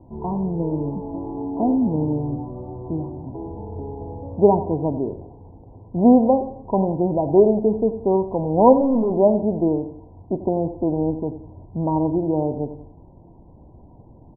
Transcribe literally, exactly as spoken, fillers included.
Amém, amém e amém. Graças a Deus. Viva como um verdadeiro intercessor, como um homem e mulher de Deus e tenha experiências maravilhosas